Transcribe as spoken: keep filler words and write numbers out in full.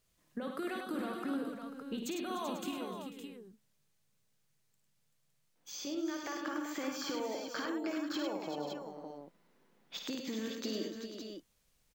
ろくろくろく いちごきゅう 新型感染症関連情報。引き続き